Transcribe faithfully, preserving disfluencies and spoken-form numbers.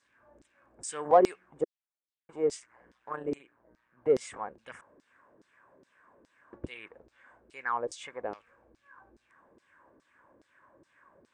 So what you judge is only this one, the potato. Okay, now let's check it out.